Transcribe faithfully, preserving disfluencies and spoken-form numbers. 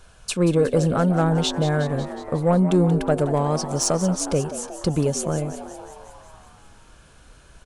Its reader is an unvarnished narrative of one doomed by the laws of the southern states to be a slave.